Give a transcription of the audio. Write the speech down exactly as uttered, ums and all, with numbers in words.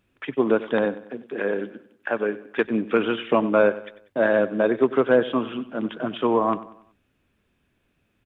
people that uh, uh, have a, getting visits from uh, uh, medical professionals and, and so on.